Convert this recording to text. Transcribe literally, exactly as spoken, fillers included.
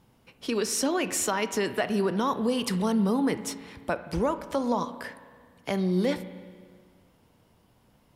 He was so excited that he would not wait one moment, but broke the lock and lifted